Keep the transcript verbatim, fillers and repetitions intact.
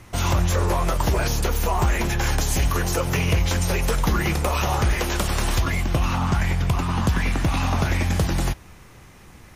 Hunter on a quest to find secrets of the ancients, leave the greed behind.